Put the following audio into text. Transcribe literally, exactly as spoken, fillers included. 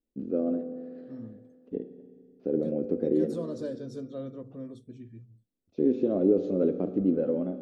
zone, Mm. che E sarebbe che, molto e che carino. zona sei, senza entrare troppo nello specifico? Sì, sì, no, io sono dalle parti di Verona,